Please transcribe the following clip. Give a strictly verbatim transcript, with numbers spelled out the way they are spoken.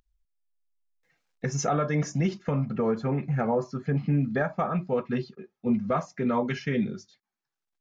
Es ist allerdings nicht von Bedeutung, herauszufinden, wer verantwortlich und was genau geschehen ist.